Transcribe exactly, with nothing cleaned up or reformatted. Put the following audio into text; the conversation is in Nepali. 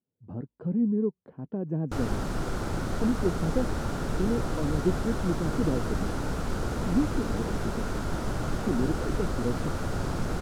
भर्खरै मेरो खाता जाँच गरे अनि त्यसबाट कुनै अनधिकृत निकासी भएको थियो। यो के भयो? मेरो पैसा सुरक्षित